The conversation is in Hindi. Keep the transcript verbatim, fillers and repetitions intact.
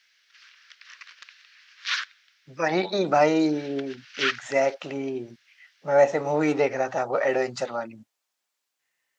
वही भाई एग्ज़ैक्टली मैं वैसे मूवी देख रहा था वो एडवेंचर वाली।